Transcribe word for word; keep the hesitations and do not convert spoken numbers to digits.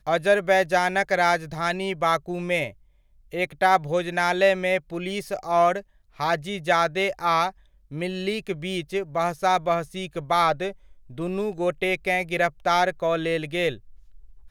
अजरबैजानक राजधानी बाकूमे, एकटा भोजनालयमे पुलिस आओर हाजीजादे आ मिल्लीक बीच बहसा बहसीक बाद दुनू गोटेकेँ गिरफ्तार कऽ लेल गेल।